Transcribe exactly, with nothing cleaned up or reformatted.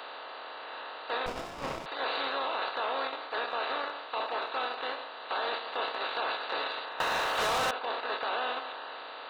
hemos crecido hasta hoy el mayor aportante a estos desastres, que ahora completará